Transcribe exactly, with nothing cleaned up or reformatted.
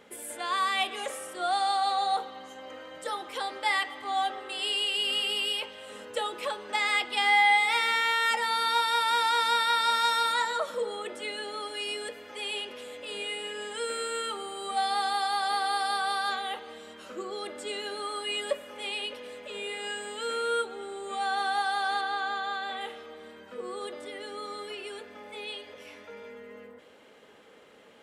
Inside your soul, don't come back for me. Don't come back at all. Who do you think you are? Who do you think you are? Who do you think?